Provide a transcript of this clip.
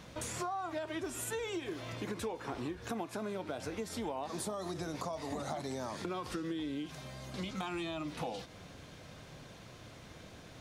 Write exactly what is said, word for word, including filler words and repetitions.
I'm so happy to see you. You can talk, can't you? Come on, tell me you're better. Yes, you are. I'm sorry we didn't call, but we're hiding out. And after me, meet Marianne and Paul.